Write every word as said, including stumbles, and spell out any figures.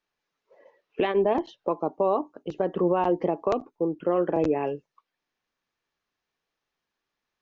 Flandes, a poc a poc, es va trobar altre cop control reial.